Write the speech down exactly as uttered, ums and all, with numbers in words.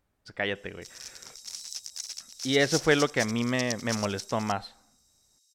O sea, cállate, güey. Y eso fue lo que a mí me, me molestó más.